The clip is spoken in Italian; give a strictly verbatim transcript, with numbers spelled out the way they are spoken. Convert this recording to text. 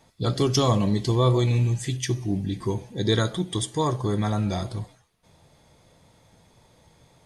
L'altro giorno mi trovavo in un ufficio pubblico ed era tutto sporco e malandato.